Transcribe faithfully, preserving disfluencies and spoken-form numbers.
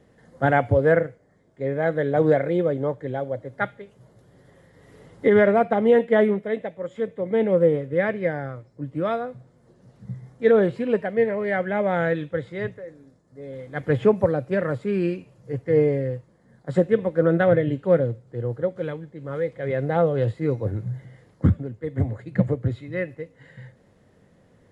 para poder quedar del lado de arriba y no que el agua te tape. Es verdad también que hay un treinta por ciento menos de, de área cultivada. Quiero decirle también, hoy hablaba el presidente de la presión por la tierra, sí, este, hace tiempo que no andaba en el licor, pero creo que la última vez que había andado había sido con, cuando el Pepe Mujica fue presidente.